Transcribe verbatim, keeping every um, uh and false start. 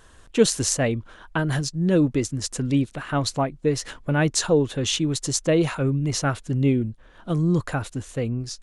Just the same, Anne has no business to leave the house like this when I told her she was to stay home this afternoon and look after things.